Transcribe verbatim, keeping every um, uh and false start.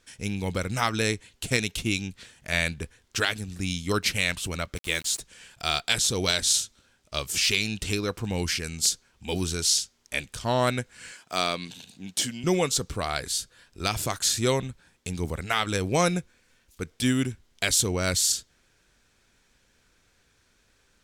Ingobernable, Kenny King, and Dragon Lee, your champs, went up against uh, S O S of Shane Taylor Promotions, Moses, and Khan. Um, to no one's surprise, La Facción Ingobernable won, but dude, S O S,